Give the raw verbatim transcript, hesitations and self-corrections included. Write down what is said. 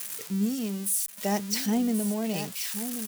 means that time in the morning. That time in